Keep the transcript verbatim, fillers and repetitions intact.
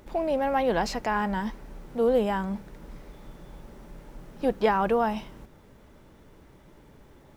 พรุ่งนี้มันมาอยู่ราชการนะรู้หรือยังหยุดยาวด้วย